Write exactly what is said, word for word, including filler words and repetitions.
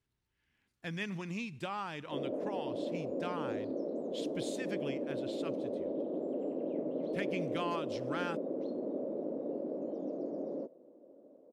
And then when he died on the cross, he died specifically as a substitute, taking God's wrath